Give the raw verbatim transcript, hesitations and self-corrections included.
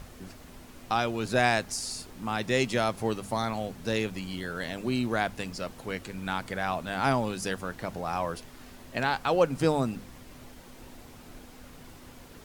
I was at my day job for the final day of the year, and we wrap things up quick and knock it out. And I only was there for a couple hours, and I, I wasn't feeling